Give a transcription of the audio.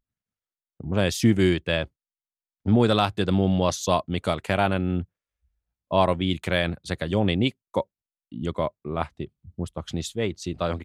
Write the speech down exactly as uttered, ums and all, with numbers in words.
syvyyteen. Muita lähtiöitä muun muassa Mikael Keränen, Aaro Widgren sekä Joni Nikko, joka lähti muistaakseni Sveitsiin tai johonkin